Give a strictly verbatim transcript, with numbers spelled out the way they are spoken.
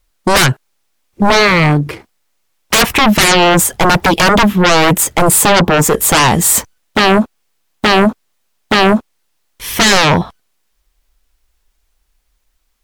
N. Nag. After vowels and at the end of words and syllables it says O, O, O, fell.